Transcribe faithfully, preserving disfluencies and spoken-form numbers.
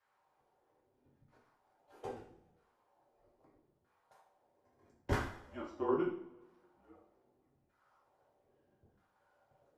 And started.